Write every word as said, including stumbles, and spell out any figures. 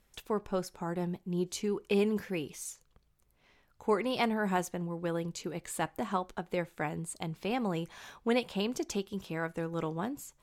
for postpartum need to increase. Courtney and her husband were willing to accept the help of their friends and family when it came to taking care of their little ones,